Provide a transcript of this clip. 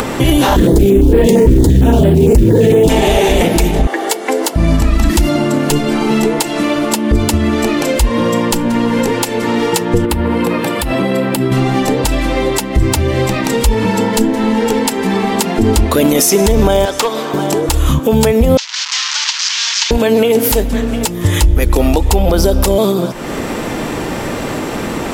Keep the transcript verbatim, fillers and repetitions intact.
Kwenye sinema yako umeniwa umenife mekumbukumbu zako